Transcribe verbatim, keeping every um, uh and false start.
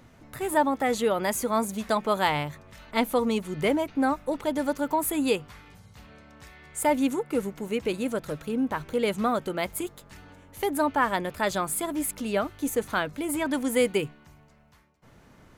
Très avantageux en assurance vie temporaire. Informez-vous dès maintenant auprès de votre conseiller. Saviez-vous que vous pouvez payer votre prime par prélèvement automatique? Faites-en part à notre agent service client qui se fera un plaisir de vous aider.